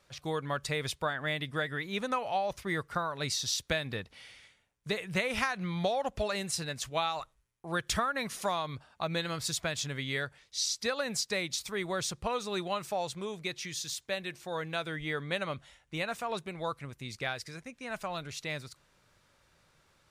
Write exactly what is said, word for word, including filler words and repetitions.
Gordon, Martavis Bryant, Randy Gregory, even though all three are currently suspended, they, they had multiple incidents while returning from a minimum suspension of a year, still in stage three, where supposedly one false move gets you suspended for another year minimum. The N F L has been working with these guys because I think the N F L understands what's